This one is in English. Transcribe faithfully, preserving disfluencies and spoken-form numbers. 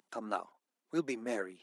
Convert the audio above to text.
Come now, we'll be merry.